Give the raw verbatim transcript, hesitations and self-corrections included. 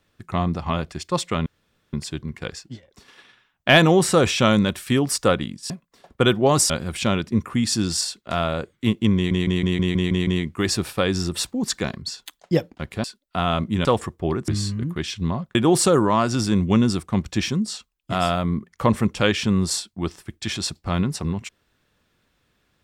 around the higher testosterone in certain cases. Yeah. And also shown that field studies, but it was uh, have shown it increases uh, in, in, the, in, the, in, the, in, the, in the aggressive phases of sports games. Yep. Okay. Um, you know, self-reported is mm-hmm. a question mark. It also rises in winners of competitions, yes. um, confrontations with fictitious opponents. I'm not sure.